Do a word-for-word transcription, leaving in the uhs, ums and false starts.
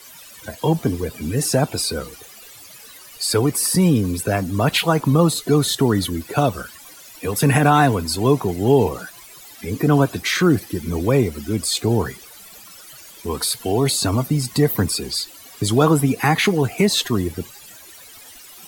I opened with in this episode. So it seems that much like most ghost stories we cover, Hilton Head Island's local lore ain't gonna let the truth get in the way of a good story. We'll explore some of these differences, as well as the actual history of the